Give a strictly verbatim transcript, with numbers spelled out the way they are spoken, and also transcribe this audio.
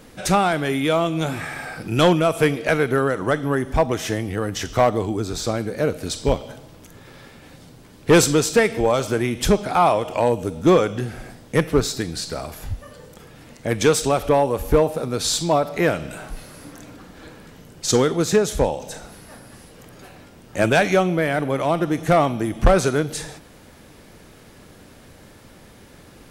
At the time, a young, know-nothing editor at Regnery Publishing here in Chicago who was assigned to edit this book. His mistake was that he took out all the good, interesting stuff and just left all the filth and the smut in. So it was his fault. And that young man went on to become the president